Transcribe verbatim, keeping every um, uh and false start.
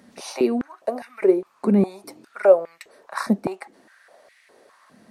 Lliw yng Nghymru gwneud rownd ychydig.